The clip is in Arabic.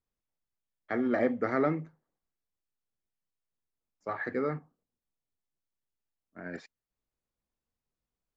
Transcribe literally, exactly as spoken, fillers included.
هل اللعيب ده هالاند؟ صح كده؟ ماشي.